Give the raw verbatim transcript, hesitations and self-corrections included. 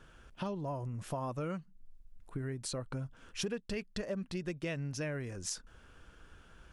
"How long, father," queried Sarka, "should it take to empty the Gens areas?"